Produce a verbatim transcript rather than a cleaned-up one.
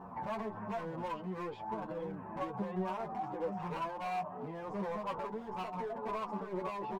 prawej strony możliwość jedzenia, z tego słowa, mięso, a drugiej strony, która wydaje się